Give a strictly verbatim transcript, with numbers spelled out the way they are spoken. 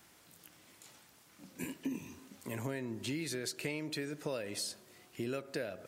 And when Jesus came to the place, he looked up